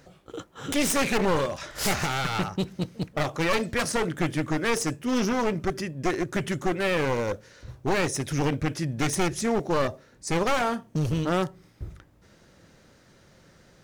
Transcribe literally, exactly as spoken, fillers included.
Qui c'est qui est mort? Alors, quand il y a une personne que tu connais, c'est toujours une petite... Dé- que tu connais... Euh... Ouais, c'est toujours une petite déception, quoi. C'est vrai, hein, mm-hmm. hein